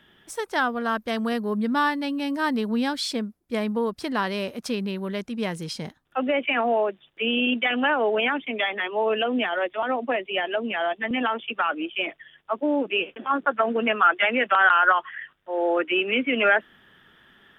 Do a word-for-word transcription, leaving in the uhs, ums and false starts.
စကြဝဠာပြိုင်ပွဲကိုမြန်မာနိုင်ငံကနေဝင်ရောက်ရှင်ပြိုင်ဖို့ဖြစ်လာတဲ့အခြေအနေကိုလည်းသိပြရစီရှင်ဟုတ်ကဲ့ရှင်ဟိုဒီတိုင်ပွဲကိုဝင်ရောက်ရှင်ပြိုင်နိုင်ဖို့လုပ်နေရတော့ကျွန်တော်တို့အဖွဲ့အစည်းကလုပ်နေရတော့နှစ်နှစ်လောက်ရှိပါပြီရှင်အခုဒီ二零一三ခုနှစ်မှာပြိုင်ပြသွားတာကတော့ဟိုဒီ Miss Universe